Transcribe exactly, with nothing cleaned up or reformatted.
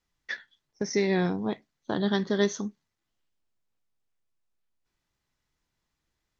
Ça, c'est, euh, ouais, ça a l'air intéressant.